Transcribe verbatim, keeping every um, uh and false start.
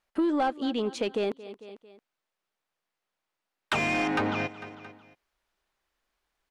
Who love eating chicken?